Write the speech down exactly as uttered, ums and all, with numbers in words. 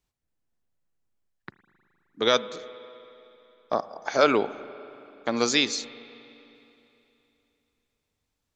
بجد؟ آه حلو. كان لذيذ.